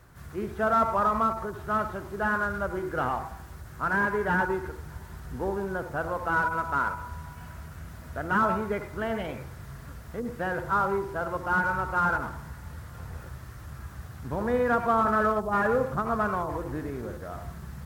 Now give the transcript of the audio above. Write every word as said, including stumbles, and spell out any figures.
ईश्वर परम कृष्ण सच्चिदानंद विग्रह अनादिरादि गोविंद सर्व कारण कारण. So now he is explaining himself how he is sarva karana karana. Bhumirapa nalo vayu khangamano buddhirivaja.